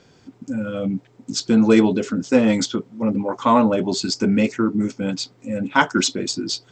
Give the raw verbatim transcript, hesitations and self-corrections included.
Um, it's been labeled different things, but one of the more common labels is the maker movement and hackerspaces.